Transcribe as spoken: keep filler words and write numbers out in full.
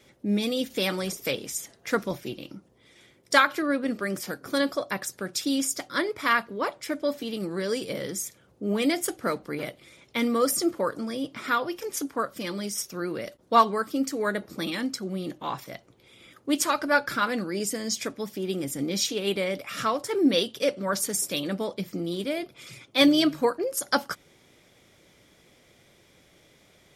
many families face, triple feeding. Doctor Rubin brings her clinical expertise to unpack what triple feeding really is, when it's appropriate, and most importantly, how we can support families through it while working toward a plan to wean off it. We talk about common reasons triple feeding is initiated, how to make it more sustainable if needed, and the importance of